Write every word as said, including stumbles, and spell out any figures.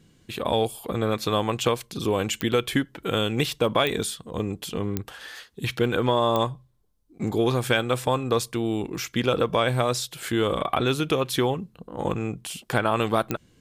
auch in der Nationalmannschaft so ein Spielertyp äh, nicht dabei ist. Und ähm, ich bin immer ein großer Fan davon, dass du Spieler dabei hast für alle Situationen. Und keine Ahnung, wir hatten